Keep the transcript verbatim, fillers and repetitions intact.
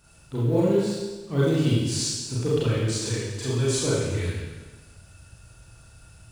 The waters are the heats that the plants take till they sweat again.